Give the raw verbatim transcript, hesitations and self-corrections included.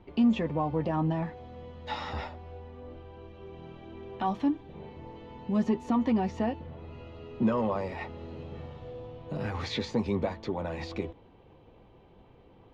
injured while we're down there. Alphen? Was it something I said? No, I... I was just thinking back to when I escaped